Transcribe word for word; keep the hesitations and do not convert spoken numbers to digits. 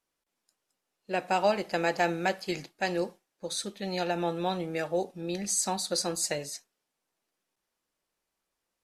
La parole est à Madame Mathilde Panot, pour soutenir l'amendement numéro mille cent soixante-seize.